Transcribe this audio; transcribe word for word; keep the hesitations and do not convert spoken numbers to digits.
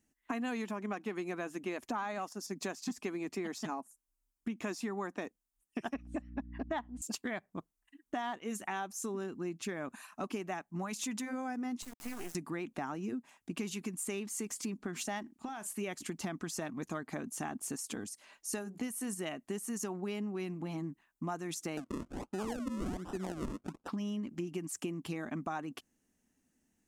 I know you're talking about giving it as a gift. I also suggest just giving it to yourself because you're worth it. That's true. That is absolutely true. Okay, that Moisture Duo I mentioned too is a great value because you can save sixteen percent plus the extra ten percent with our code Sad Sisters. So this is it. This is a win-win-win Mother's Day. Clean vegan skincare and body care.